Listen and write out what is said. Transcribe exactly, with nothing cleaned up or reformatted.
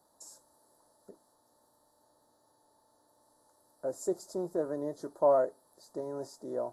a sixteenth of an inch apart, stainless steel.